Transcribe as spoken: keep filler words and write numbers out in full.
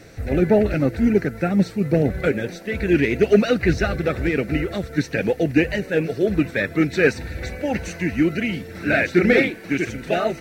Volleybal en natuurlijk het damesvoetbal. Een uitstekende reden om elke zaterdag weer opnieuw af te stemmen op de F M honderdvijf punt zes. Sportstudio drie. Luister mee tussen twaalf